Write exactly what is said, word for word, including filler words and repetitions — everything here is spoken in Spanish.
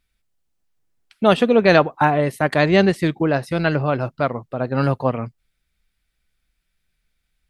No, yo creo que la- a- eh, sacarían de circulación a los, a los perros para que no los corran.